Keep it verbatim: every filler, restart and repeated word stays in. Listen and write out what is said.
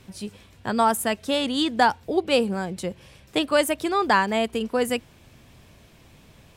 da nossa querida Uberlândia. Tem coisa que não dá, né? Tem coisa